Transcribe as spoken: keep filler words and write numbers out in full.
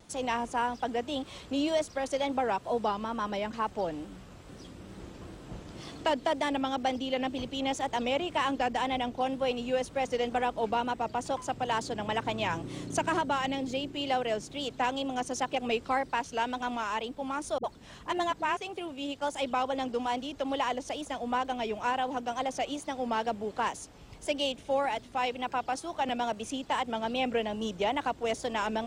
Sa inaasahang pagdating ni U S President Barack Obama mamayang hapon. Tad-tad na ng mga bandila ng Pilipinas at Amerika ang dadaanan ng convoy ni U S President Barack Obama papasok sa palasyo ng Malacanang. Sa kahabaan ng J P Laurel Street, tanging mga sasakyang may car pass lamang ang maaaring pumasok. Ang mga passing through vehicles ay bawal nang dumaan dito mula alas sais ng umaga ngayong araw hanggang alas sais ng umaga bukas. Sa Gate four at five napapasukan ng mga bisita at mga miyembro ng media, nakapwesto na ang mga